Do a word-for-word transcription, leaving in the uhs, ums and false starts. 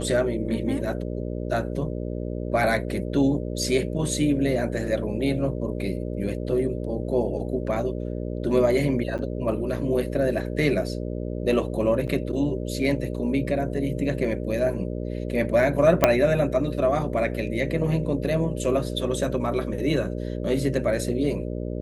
o sea, mi, mi, mis Ujú. datos de contacto para que tú, si es posible, antes de reunirnos, porque yo estoy un poco ocupado, tú me vayas enviando como algunas muestras de las telas, de los colores que tú sientes con mis características que me puedan, que me puedan acordar para ir adelantando el trabajo, para que el día que nos encontremos solo, solo sea tomar las medidas. No sé si te parece bien.